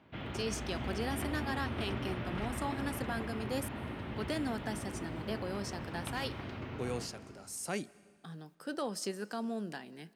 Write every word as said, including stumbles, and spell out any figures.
自意識をこじらせながら偏見と妄想を話す番組です。ごてんの私たちなのでご容赦ください。ご容赦ください。あの工藤静香問題ね。